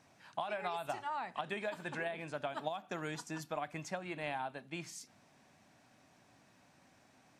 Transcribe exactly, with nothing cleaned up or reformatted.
I don't either. I do go for the Dragons. I don't like the Roosters, but I can tell you now that this